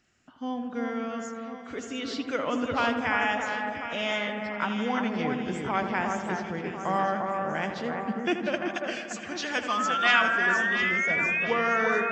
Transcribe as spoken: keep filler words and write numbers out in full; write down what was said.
Homegirls, Chrissy and Sheikah on the podcast, and I'm warning you, this podcast is rated R, ratchet. So put your headphones on now if you're listening to this at work.